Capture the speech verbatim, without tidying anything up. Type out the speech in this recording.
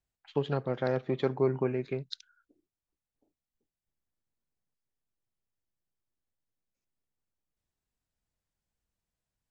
सोचना पड़ रहा है यार फ्यूचर गोल को लेके।